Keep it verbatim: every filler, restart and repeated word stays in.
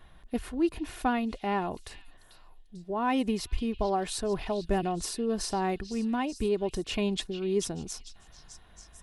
If we can find out why these people are so hell-bent on suicide, we might be able to change the reasons.